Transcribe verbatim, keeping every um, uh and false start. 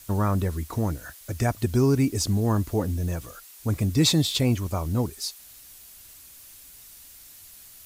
around every corner, adaptability is more important than ever. When conditions change without notice,